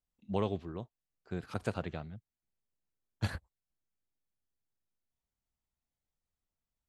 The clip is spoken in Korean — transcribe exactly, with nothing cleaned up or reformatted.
뭐라고 불러? 그 각자 다르게 하면?